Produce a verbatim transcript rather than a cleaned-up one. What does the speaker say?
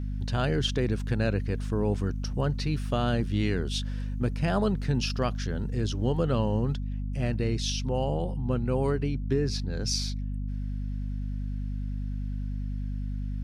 entire state of Connecticut for over twenty-five years. McAllen Construction is woman-owned and a small minority business